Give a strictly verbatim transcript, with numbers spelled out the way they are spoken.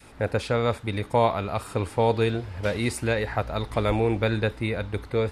نتشرف بلقاء الأخ الفاضل رئيس لائحة القلمون بلدتي الدكتور